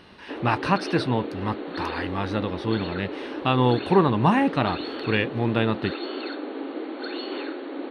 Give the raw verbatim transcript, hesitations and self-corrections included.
まあ、かつてその、まあ、たらい回しだとかそういうのがね、あのコロナの前からこれ問題になって